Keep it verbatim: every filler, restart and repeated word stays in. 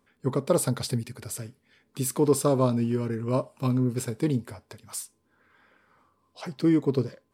よかったら参加してみてください。Discord サーバーの ユーアールエル は番組ウェブサイトにリンク貼ってあります。はい、ということで、